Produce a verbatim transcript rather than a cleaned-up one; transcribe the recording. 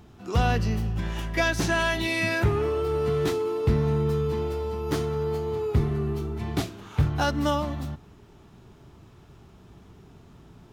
Глади касание одно.